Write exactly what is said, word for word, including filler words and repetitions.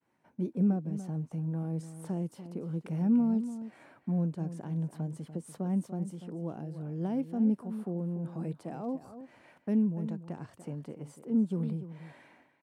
Wie immer bei Something Noise, Zeit die Ulrike Helmholtz, montags einundzwanzig bis zweiundzwanzig Uhr, also live am Mikrofon, heute auch, wenn Montag der achtzehnte ist im Juli.